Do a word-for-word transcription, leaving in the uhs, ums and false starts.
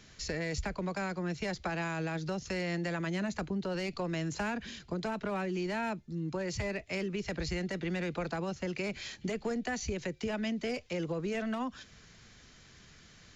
Está convocada, como decías, para las doce de la mañana, está a punto de comenzar. Con toda probabilidad puede ser el vicepresidente primero y portavoz el que dé cuenta si efectivamente el Gobierno